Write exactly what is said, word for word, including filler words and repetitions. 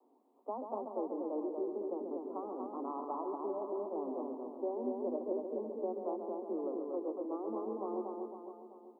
Start by trading ladies who present with time on our body care and candles. Then get a fifteen step brush and tools for just nine ninety-nine.